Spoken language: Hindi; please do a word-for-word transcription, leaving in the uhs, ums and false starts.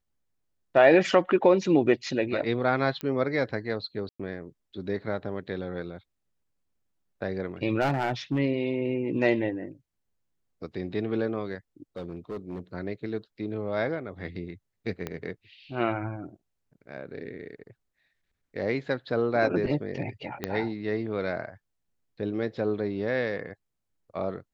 टाइगर श्रॉफ की कौन सी मूवी अच्छी लगी आपको? इमरान हाशमी मर गया था क्या उसके उसमें, जो देख रहा था मैं टेलर वेलर टाइगर में। इमरान हाशमी? नहीं नहीं नहीं। तो तीन तीन विलेन हो गए, तब इनको निपटाने के लिए तो तीन हो आएगा ना भाई। हाँ हाँ। अरे यही सब चल रहा है चलो देश में। देखते हैं क्या होता है। यही यही हो रहा है, फिल्में चल रही है और